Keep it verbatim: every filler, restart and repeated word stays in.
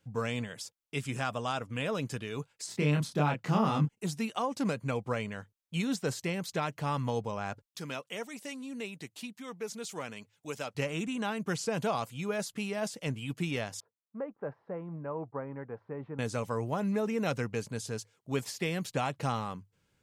no-brainers. If you have a lot of mailing to do, Stamps dot com is the ultimate no-brainer. Use the Stamps dot com mobile app to mail everything you need to keep your business running with up to eighty-nine percent off U S P S and U P S. Make the same no-brainer decision as over one million other businesses with Stamps dot com.